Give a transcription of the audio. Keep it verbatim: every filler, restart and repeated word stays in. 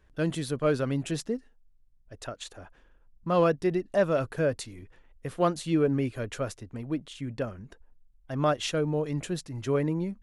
Don't you suppose I'm interested? I touched her. Moa, did it ever occur to you, if once you and Miko trusted me, which you don't, I might show more interest in joining you?